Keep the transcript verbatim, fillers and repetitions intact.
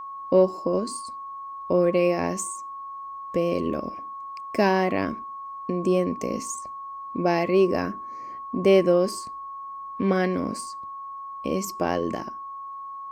ojos, orejas, pelo, cara, dientes, barriga, dedos, manos, espalda.